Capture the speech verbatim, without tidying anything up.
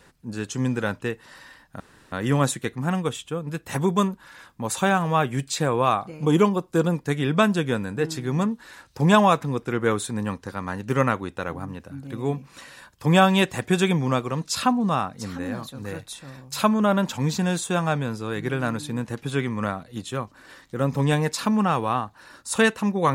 이제 주민들한테 이용할 수 있게끔 하는 것이죠. 근데 대부분 뭐 서양화, 유채화 네. 뭐 이런 것들은 되게 일반적이었는데 음. 지금은 동양화 같은 것들을 배울 수 있는 형태가 많이 늘어나고 있다라고 합니다. 네. 그리고 동양의 대표적인 문화 그럼 차문화인데요. 차문화죠. 네. 그렇죠. 차문화는 정신을 수양하면서 얘기를 음. 나눌 수 있는 대표적인 문화이죠. 이런 동양의 차문화와 서해 탐구